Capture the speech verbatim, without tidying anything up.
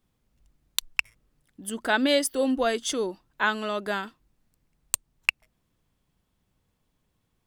Du ka mee Stonebwoy tso? Aŋlɔ gã.